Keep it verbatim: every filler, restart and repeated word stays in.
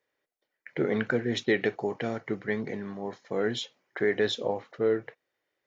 To encourage the Dakota to bring in more furs, traders offered